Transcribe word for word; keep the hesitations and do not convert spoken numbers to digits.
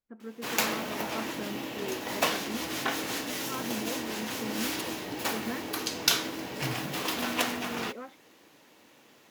A professora ela estava passando por essa bicha, sabe mesmo, né?